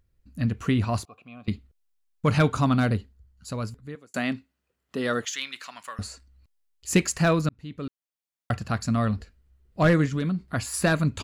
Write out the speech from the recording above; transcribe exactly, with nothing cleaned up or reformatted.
in the pre-hospital community. But how common are they? So as Viv was saying, they are extremely common for us. six thousand people with heart attacks in Ireland. Irish women are seven